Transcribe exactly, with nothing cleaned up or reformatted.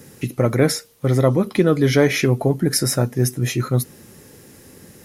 прогресс в разработке надлежащего комплекса соответствующих инструментов.